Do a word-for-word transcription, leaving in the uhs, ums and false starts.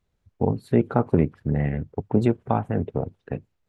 降水確率ね、ろくじゅっパーセントだって。